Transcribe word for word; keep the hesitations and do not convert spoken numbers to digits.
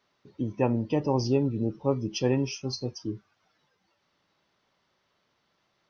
Il termine quatorzième d'une épreuve du Challenge phosphatier.